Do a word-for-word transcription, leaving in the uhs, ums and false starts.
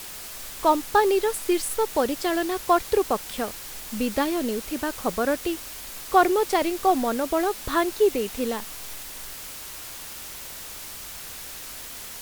କମ୍ପାନୀର ଶୀର୍ଷ ପରିଚାଳନା କର୍ତ୍ତୃପକ୍ଷ ବିଦାୟ ନେଉଥିବା ଖବରଟି କର୍ମଚାରୀଙ୍କ ମନୋବଳ ଭାଙ୍ଗି ଦେଇଥିଲା।